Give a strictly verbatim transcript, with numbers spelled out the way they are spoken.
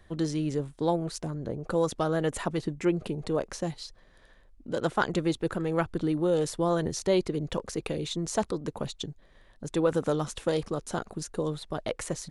disease of long standing caused by Leonard's habit of drinking to excess. But the fact of his becoming rapidly worse while in a state of intoxication settled the question as to whether the last fatal attack was caused by excessive